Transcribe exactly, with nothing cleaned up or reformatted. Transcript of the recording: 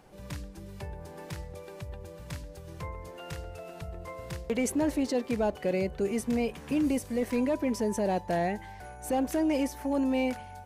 Additional feature की बात करें तो इसमें इन डिस्प्ले फिंगरप्रिंट सेंसर आता है। सैमसंग ने इस फ़ोन में